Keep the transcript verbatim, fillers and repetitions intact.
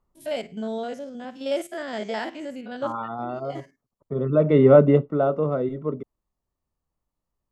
buffet, no, eso es una fiesta, ya que se sirvan los platos. Ah, pero es la que lleva diez platos ahí porque